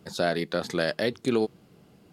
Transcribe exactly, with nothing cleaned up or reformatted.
szárítasz le egy kiló